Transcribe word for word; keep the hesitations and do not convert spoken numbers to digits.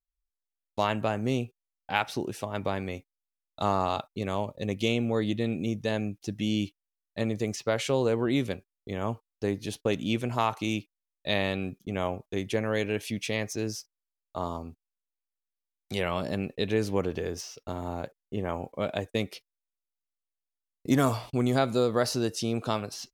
Fine by me. Absolutely fine by me. Uh, you know, in a game where you didn't need them to be anything special, they were even, you know, they just played even hockey and, you know, they generated a few chances, um, you know, and it is what it is. Uh, you know, I think, you know, when you have the rest of the team kind of